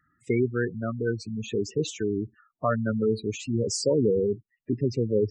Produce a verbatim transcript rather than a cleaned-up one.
favorite numbers in the show's history are numbers where she has soloed because her voice